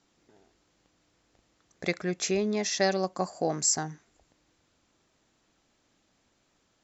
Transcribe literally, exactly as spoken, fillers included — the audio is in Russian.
приключения шерлока холмса